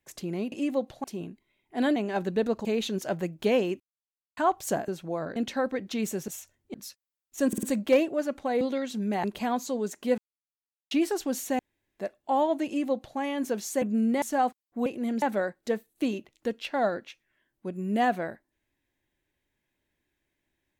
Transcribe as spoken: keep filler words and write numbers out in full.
sixteen eight, evil planting, and understanding of the biblical implications of the gate helps us, as word, interpret Jesus' words. Since the gate was a place where elders met and counsel was given, Jesus was saying that all the evil plans of Satan himself would never defeat the church, would never